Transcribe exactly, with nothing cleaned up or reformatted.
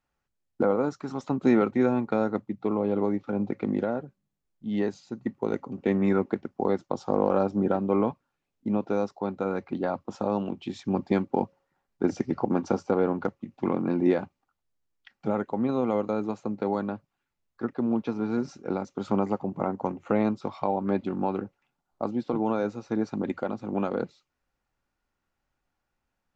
La verdad es que es bastante divertida, en cada capítulo hay algo diferente que mirar y es ese tipo de contenido que te puedes pasar horas mirándolo y no te das cuenta de que ya ha pasado muchísimo tiempo desde que comenzaste a ver un capítulo en el día. Te la recomiendo, la verdad es bastante buena. Creo que muchas veces las personas la comparan con Friends o How I Met Your Mother. ¿Has visto alguna de esas series americanas alguna vez?